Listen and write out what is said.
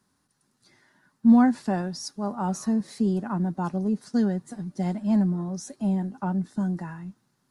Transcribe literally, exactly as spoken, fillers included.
Morphos will also feed on the bodily fluids of dead animals and on fungi.